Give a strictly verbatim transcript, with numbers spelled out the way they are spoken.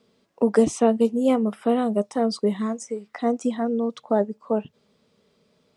Ugasanga ni ya mafaranga atanzwe hanze kandi hano twabikora.